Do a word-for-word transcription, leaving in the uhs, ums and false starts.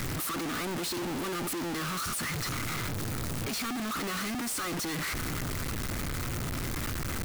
vor dem einwöchigen Urlaub wegen der Hochzeit. Ich habe noch eine halbe Seite.